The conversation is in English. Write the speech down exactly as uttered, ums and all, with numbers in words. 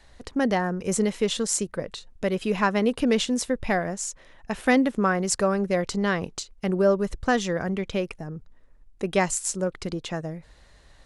Madame is an official secret, but if you have any commissions for Paris, a friend of mine is going there tonight, and will with pleasure undertake them. The guests looked at each other.